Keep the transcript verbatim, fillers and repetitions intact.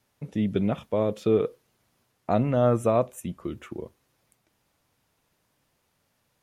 Die benachbarte Anasazi-Kultur.